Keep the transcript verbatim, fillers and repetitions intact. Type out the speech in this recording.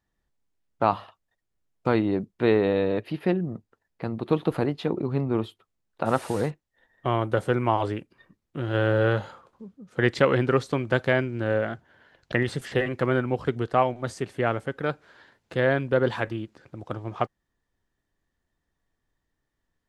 صح. طيب آه، في فيلم كان بطولته فريد شوقي وهند رستم، تعرفوا ايه؟ اه ده فيلم عظيم. آه فريد شوقي هند رستم ده كان آه كان يوسف شاهين كمان المخرج بتاعه ممثل فيه على فكرة. كان باب الحديد لما كانوا في محطة.